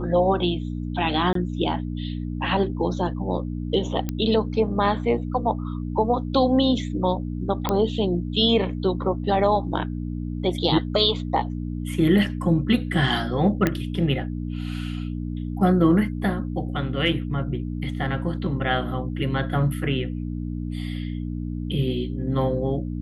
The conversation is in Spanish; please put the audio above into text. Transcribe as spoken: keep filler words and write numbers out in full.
flores, fragancias, algo, o sea, como, o sea, y lo que más es como, como tú mismo no puedes sentir tu propio aroma, de que apestas. Cielo, es complicado, porque es que mira, cuando uno está, o cuando ellos más bien, están acostumbrados a un clima tan frío, eh, no